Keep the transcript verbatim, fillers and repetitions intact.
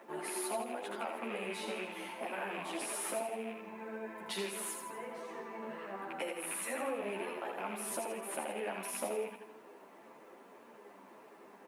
with so much confirmation, and I'm just so, just exhilarated. Like, I'm so excited. I'm so